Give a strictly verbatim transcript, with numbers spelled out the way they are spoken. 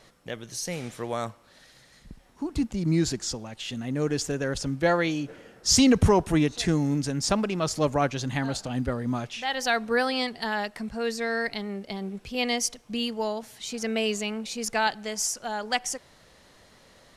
never the same for a while. Who did the music selection? I noticed that there are some very scene-appropriate tunes, and somebody must love Rodgers and Hammerstein very much. That is our brilliant uh, composer and, and pianist, Bea Wolf. She's amazing. She's got this uh, lexicon.